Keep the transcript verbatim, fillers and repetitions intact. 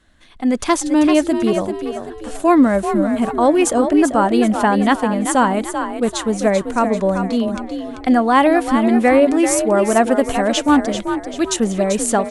and the testimony of the beetle, the former of whom had always opened the body and found nothing inside, which was very probable indeed, and the latter of whom invariably swore whatever the parish wanted, which was very self